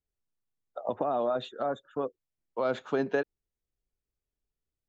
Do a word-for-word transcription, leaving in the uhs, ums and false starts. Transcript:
Opa, eu acho, acho que foi, eu acho que foi interessante.